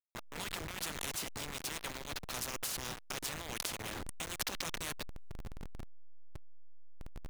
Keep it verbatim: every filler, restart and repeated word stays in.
Многим людям эти дни недели могут показаться одинокими, и никто так не